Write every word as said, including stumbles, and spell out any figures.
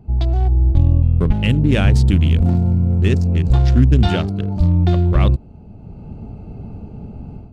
From N B I Studios, this is Truth and Justice, a proud